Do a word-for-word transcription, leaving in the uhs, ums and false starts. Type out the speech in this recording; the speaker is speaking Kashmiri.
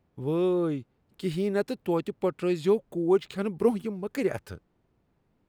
وٲے، کِہینۍ نہٕ تہٕ توتہِ پٔٹھرٲوۍزیٚو کوج کھٮ۪نہٕ برونٛہہ یِم مٔکٕرۍ اتھٕ